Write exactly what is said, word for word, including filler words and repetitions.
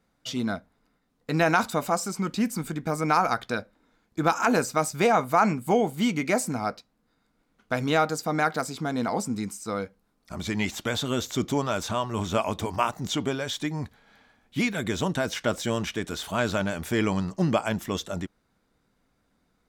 Schiene. In der Nacht verfasst es Notizen für die Personalakte. Über alles, was wer, wann, wo, wie gegessen hat. Bei mir hat es vermerkt, dass ich mal in den Außendienst soll. Haben Sie nichts Besseres zu tun, als harmlose Automaten zu belästigen? Jeder Gesundheitsstation steht es frei, seine Empfehlungen unbeeinflusst an die